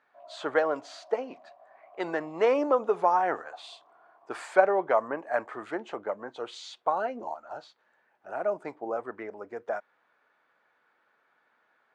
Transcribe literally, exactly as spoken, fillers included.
surveillance state. In the name of the virus, the federal government and provincial governments are spying on us, and I don't think we'll ever be able to get that